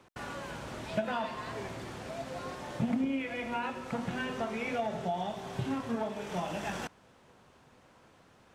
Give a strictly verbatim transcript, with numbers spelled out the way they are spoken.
สำหรับพี่ๆเลยครับทุกท่านตอนนี้เราขอภาพรวมกันก่อนแล้วกัน